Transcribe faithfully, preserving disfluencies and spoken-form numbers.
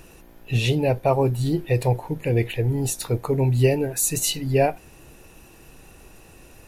Gina Parodi est en couple avec la ministre colombienne Cecilia